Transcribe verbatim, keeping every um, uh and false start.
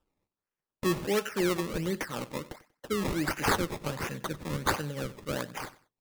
Before creating a new topic, please use the search function to form similar threads.